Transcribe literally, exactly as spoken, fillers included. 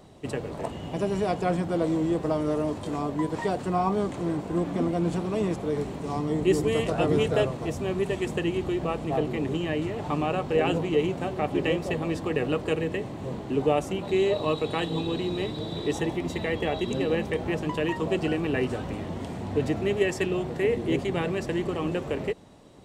पीछा करते हैं। अच्छा, जैसे आचार लगी हुई है, बड़ा मैदान चुनाव भी है, तो क्या चुनाव में प्रयोग करने का निशा तो नहीं है इस तरह के चुनाव में? इसमें अभी तक इसमें अभी तक इस तरह की कोई बात निकल के नहीं आई है। हमारा प्रयास भी यही था, काफ़ी टाइम से हम इसको डेवलप कर रहे थे। लुगासी के और प्रकाश भंगोरी में इस तरीके की शिकायतें आती थी कि अवैध फैक्ट्रियाँ संचालित होकर जिले में लाई जाती हैं। तो जितने भी ऐसे लोग थे, एक ही बार में सभी को राउंड अप करके